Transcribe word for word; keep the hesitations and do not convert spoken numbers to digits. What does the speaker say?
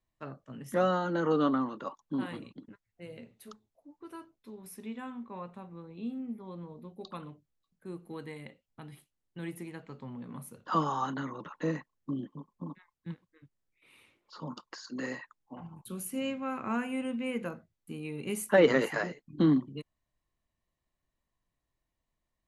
だったんですよ。ああ、なるほど、なるほど。うん、うん、はい。なので、直行だとスリランカは多分インドのどこかの空港であのひ乗り継ぎだったと思います。ああ、なるほどね。うん、うん、うん、うんうん。そうなんですね。うん、あの女性はアーユルベーダっていうエスはい、はい、テがすごくはい。うん。人気で、